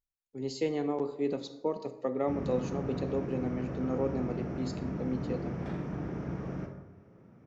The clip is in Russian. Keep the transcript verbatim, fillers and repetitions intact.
Внесение новых видов спорта в программу должно быть одобрено Международным олимпийским комитетом.